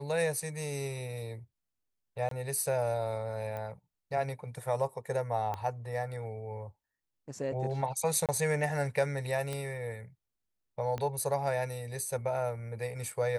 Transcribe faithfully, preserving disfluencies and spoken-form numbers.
والله يا سيدي، يعني لسه، يعني كنت في علاقة كده مع حد يعني و... يا وما ساتر. حصلش نصيب ان احنا نكمل يعني. فالموضوع بصراحة يعني لسه بقى مضايقني شوية